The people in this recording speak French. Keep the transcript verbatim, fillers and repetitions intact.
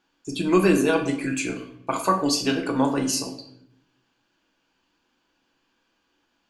C'est une mauvaise herbe des cultures, parfois considérée comme envahissante.